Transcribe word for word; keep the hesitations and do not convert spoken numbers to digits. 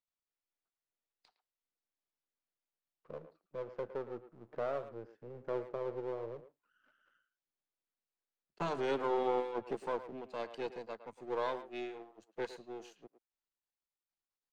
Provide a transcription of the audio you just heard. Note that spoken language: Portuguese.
Pronto, mesmo setor de, de carros, assim, estás a ver? Está a ver o, aqui a forma como está aqui a tentar configurá-lo e os preços dos,